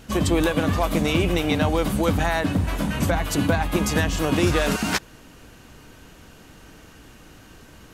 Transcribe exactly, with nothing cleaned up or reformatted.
To eleven o'clock in the evening, you know, we've, we've had back-to-back international D Js.